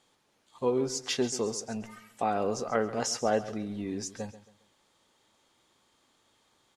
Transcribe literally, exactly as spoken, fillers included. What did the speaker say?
Hoes, chisels, and files are less widely used than